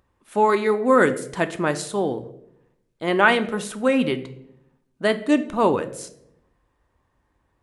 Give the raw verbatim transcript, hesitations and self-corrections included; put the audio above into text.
For your words touch my soul, and I am persuaded that good poets